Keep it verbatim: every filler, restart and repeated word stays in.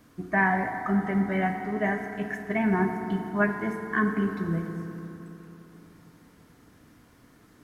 con temperaturas extremas y fuertes amplitudes.